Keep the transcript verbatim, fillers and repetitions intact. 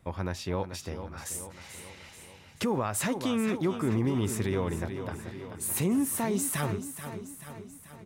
お話をしています。今日は最近よく耳にするようになった繊細さん、